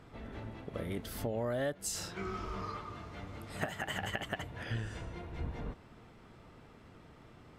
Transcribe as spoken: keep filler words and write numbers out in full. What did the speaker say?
Wait for it.